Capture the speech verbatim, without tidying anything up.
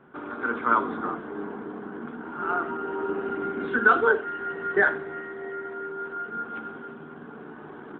I'm going to try all the stuff. Uh, Mister Douglas? Yeah.